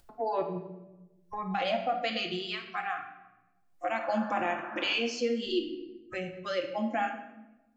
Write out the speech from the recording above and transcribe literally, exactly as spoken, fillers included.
por, por varias papelerías para, para comparar precios y pues poder comprar